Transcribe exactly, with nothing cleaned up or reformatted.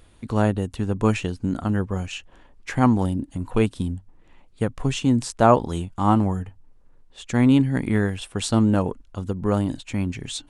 He glided through the bushes and underbrush, trembling and quaking, yet pushing stoutly onward, straining her ears for some note of the brilliant strangers.